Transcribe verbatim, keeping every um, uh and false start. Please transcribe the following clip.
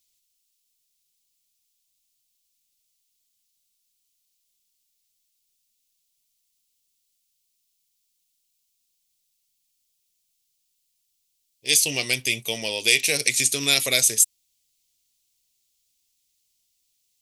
Es sumamente incómodo. De hecho, existe una frase